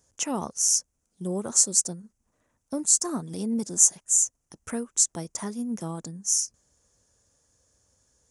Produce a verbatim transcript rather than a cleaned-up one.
Charles, Lord of Sugden, owned Stanley in Middlesex, approached by Italian gardens.